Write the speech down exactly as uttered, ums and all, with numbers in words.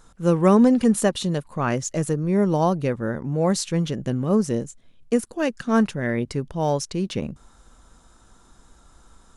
The Roman conception of Christ as a mere lawgiver more stringent than Moses is quite contrary to Paul's teaching.